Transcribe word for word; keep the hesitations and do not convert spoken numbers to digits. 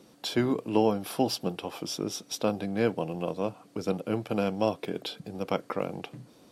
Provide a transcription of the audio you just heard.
Two law enforcement officers standing near one another with an open air market in the background.